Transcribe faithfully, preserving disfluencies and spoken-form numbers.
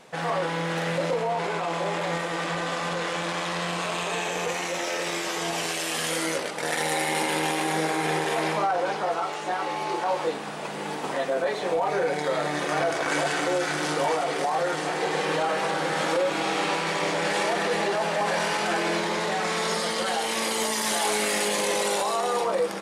And uh, they should wonder if uh, has all that water got good. One thing you don't want to